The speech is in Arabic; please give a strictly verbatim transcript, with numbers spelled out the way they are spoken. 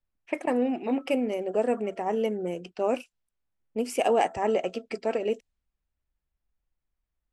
فكرة مم- ممكن نجرب نتعلم جيتار. نفسي أوي أتعلم أجيب جيتار إلكتريك.